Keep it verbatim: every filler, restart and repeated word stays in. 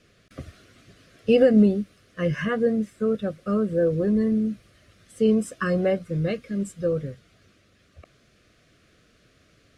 Even me, I haven't thought of other women since I met the Meccans' daughter.